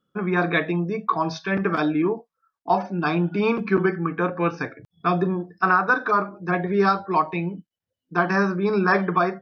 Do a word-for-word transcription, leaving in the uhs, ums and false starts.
we are getting the constant value of nineteen cubic meter per second. Now the, another curve that we are plotting that has been lagged by